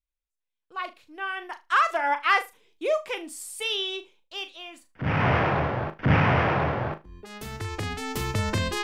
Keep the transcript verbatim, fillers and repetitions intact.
like none other. As you can see, it is